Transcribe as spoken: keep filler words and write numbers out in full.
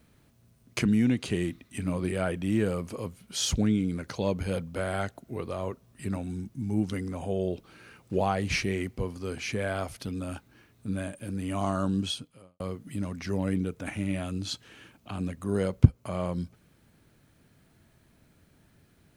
communicate, you know, the idea of, of swinging the club head back without, you know, moving the whole Y shape of the shaft and the and the, and the arms, uh, you know, joined at the hands on the grip. Um,